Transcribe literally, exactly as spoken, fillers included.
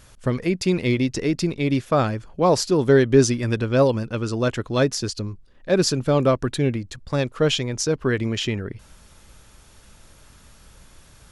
From eighteen eighty to eighteen eighty-five, while still very busy in the development of his electric light system, Edison found opportunity to plant crushing and separating machinery.